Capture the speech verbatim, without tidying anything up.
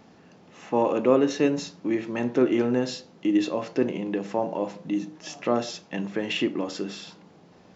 for adolescents with mental illness IT is often in the form of distrust and friendship losses